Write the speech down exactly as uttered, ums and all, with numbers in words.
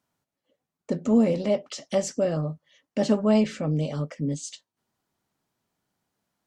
The boy leapt as well, but away from the alchemist.